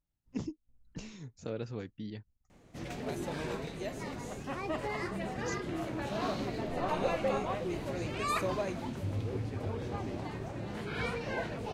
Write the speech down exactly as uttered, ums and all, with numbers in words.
Sabrá su vaipilla. ¿Qué pasó, vaipillas? ¿Qué sopa ahí?